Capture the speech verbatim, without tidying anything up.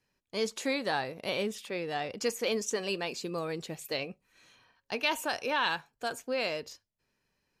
It's true, though. It is true, though. It just instantly makes you more interesting. I guess, uh, yeah, that's weird.